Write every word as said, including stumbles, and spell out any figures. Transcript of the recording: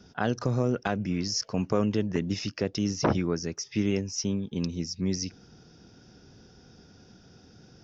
Alcohol abuse compounded the difficulties he was experiencing in his music career.